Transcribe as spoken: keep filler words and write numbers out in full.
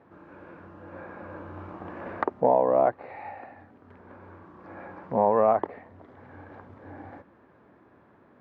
Wall rock, wall rock.